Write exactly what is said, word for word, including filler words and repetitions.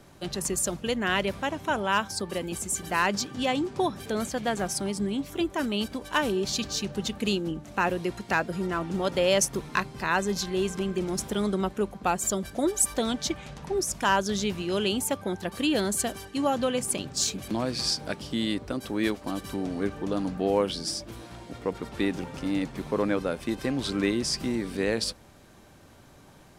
durante a sessão plenária para falar sobre a necessidade e a importância das ações no enfrentamento a este tipo de crime. Para o deputado Rinaldo Modesto, a Casa de Leis vem demonstrando uma preocupação constante com os casos de violência contra a criança e o adolescente. Nós aqui, tanto eu quanto o Herculano Borges, o próprio Pedro Kemp, o Coronel Davi, temos leis que versam